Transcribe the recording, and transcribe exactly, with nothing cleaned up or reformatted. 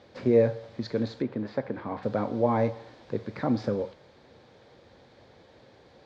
here who's going to speak in the second half about why they've become so